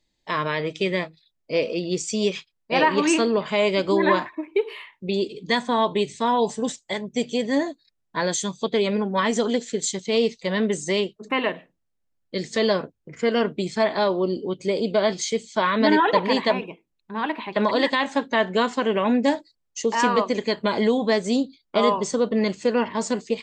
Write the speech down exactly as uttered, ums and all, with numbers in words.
آه بعد كده آه يسيح، آه يا يحصل لهوي. له حاجة يا جوه، لهوي. بيدفعوا بيدفعوا فلوس قد كده علشان خاطر يعملوا. وعايزة اقول لك في الشفايف كمان بالذات، فيلر. الفيلر الفيلر بيفرقع، وال- وتلاقيه بقى الشيف ده انا عملت هقول طب لك على ليه طب. حاجه، انا هقول لك على حاجه، طب ما اقول لك، انا عارفة بتاعت جعفر العمدة؟ شفتي البت اه اللي كانت مقلوبة دي؟ قالت اه بسبب ان الفيلر حصل فيه